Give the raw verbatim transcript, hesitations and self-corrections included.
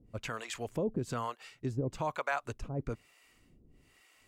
attorneys will focus on is they'll talk about the type of